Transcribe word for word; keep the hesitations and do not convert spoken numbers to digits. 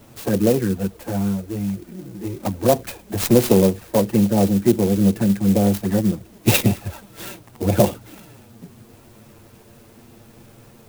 said later that uh, the the abrupt dismissal of fourteen thousand people was an attempt to embarrass the government. Yeah. Well,